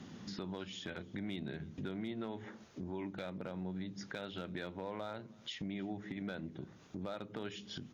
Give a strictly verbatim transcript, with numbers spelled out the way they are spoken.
miejscowościach gminy Dominów, Wólka Abramowicka, Żabia Wola, Ćmiłów i Mentów. Wartość